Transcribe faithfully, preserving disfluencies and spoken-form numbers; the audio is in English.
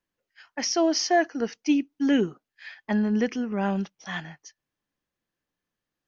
I saw a circle of deep blue and a little round planet.